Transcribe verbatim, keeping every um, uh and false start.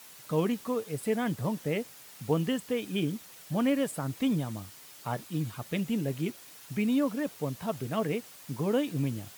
ᱠᱟᱹᱣᱰᱤ ᱠᱚ ᱮᱥᱮᱨᱟᱱ ᱰᱷᱚᱝᱛᱮ ᱵᱚᱱᱫᱮᱡ ᱛᱮ ᱤᱧ ᱢᱚᱱᱮᱨᱮ ᱥᱟᱹᱱᱛᱤᱧ ᱧᱟᱢᱟ ᱟᱨ ᱤᱧ ᱦᱟᱯᱮᱱ ᱫᱤᱱ ᱞᱟᱹᱜᱤᱫ ᱵᱤᱱᱤᱭᱳᱜ ᱨᱮ ᱯᱚᱱᱛᱷᱟ ᱵᱮᱱᱟᱣ ᱨᱮ ᱜᱚᱲᱚᱭ ᱤᱢᱟᱹᱧᱟ ᱾